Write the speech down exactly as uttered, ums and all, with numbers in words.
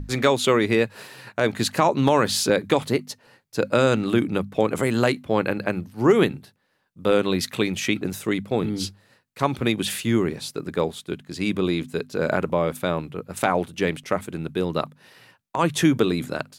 Goal story here, because um, Carlton Morris uh, got it to earn Luton a point, a very late point, and, and ruined Burnley's clean sheet in three points. Mm. Company was furious that the goal stood because he believed that uh, Adebayo found a foul to James Trafford in the build-up. I too believe that.